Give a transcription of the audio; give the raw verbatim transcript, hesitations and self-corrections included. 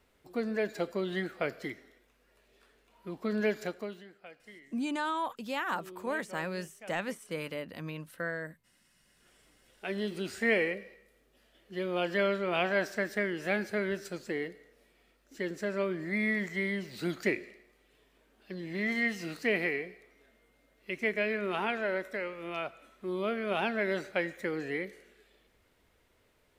You know, yeah, of course, I was devastated. I mean, for... आणि दुसरे जे माझ्यावर महाराष्ट्राच्या विधानसभेत होते त्यांचं नाव वी जी झुते आणि वी जी झुते हे एकेकाळी महानगर मुंबई महानगरपालिकेमध्ये